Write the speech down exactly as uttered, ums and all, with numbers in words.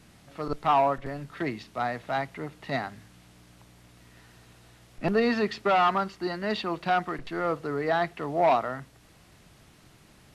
for the power to increase by a factor of ten. In these experiments, the initial temperature of the reactor water